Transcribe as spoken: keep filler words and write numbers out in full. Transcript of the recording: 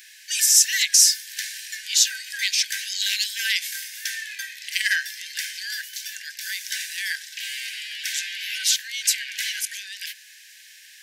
Only six? You sure are in for a lot of life. Here, only third. Work right there. There's a lot of screens here to pass by.